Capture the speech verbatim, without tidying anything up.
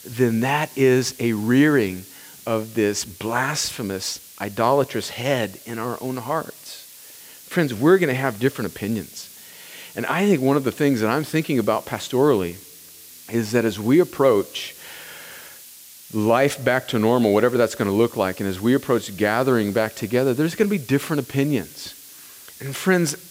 then that is a rearing of this blasphemous, idolatrous head in our own hearts. Friends, we're going to have different opinions. And I think one of the things that I'm thinking about pastorally is that as we approach life back to normal, whatever that's going to look like, and as we approach gathering back together, there's going to be different opinions. And friends,